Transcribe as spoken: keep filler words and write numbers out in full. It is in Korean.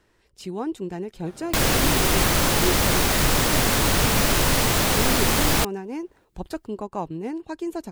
지원 중단을 결정하기 때문에 전화는 법적 근거가 없는 확인서